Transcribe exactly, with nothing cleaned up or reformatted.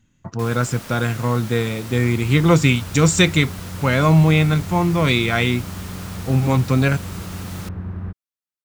poder aceptar el rol de, de dirigirlos, y yo sé que puedo muy en el fondo y hay un montón de